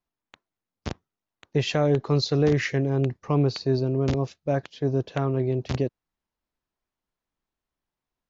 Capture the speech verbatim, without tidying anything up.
They shouted consolation and promises and went off back to the town again to get